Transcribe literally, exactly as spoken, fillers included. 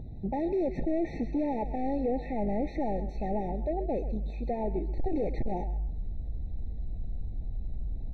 本班列车是第二班由海南省前往东北地区的旅客列车。